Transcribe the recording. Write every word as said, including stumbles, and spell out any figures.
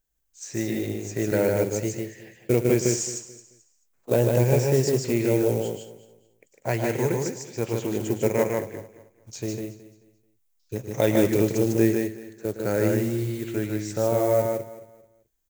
Sí, sí, la verdad, sí. Pero pues la ventaja es eso, que digamos, hay errores que se resuelven súper rápido. Sí. Hay otros donde toca ir, revisar.